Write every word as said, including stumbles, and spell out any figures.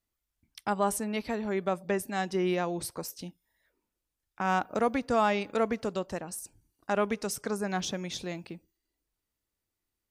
a vlastne nechať ho iba v beznádeji a úzkosti. A robí to aj, robí to doteraz. A robí to skrze naše myšlienky.